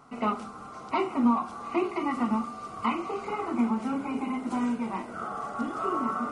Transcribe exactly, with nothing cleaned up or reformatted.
いつもスイカなどのアイスクリームでご乗車いただく場合では、